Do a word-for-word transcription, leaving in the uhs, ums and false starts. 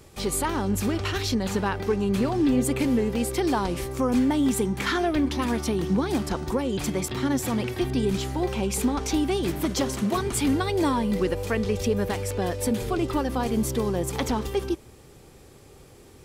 Sounds, we're passionate about bringing your music and movies to life for amazing colour and clarity. Why not upgrade to this Panasonic fifty inch four K Smart T V for just one two nine nine with a friendly team of experts and fully qualified installers at our fifty